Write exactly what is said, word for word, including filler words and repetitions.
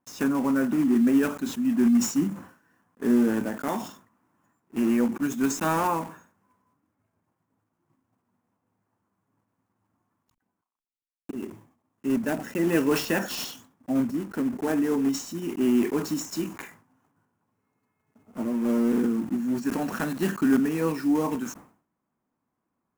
Cristiano Ronaldo, il est meilleur que celui de Messi. Euh, D'accord. Et en plus de ça, et, et d'après les recherches, on dit comme quoi Léo Messi est autistique. Alors, euh, vous êtes en train de dire que le meilleur joueur de foot